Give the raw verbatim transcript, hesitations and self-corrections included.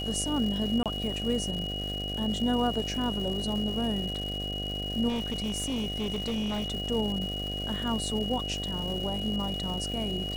The sun had not yet risen, and no other traveller was on the road, nor could he see through the dim light of dawn a house or watchtower where he might ask aid.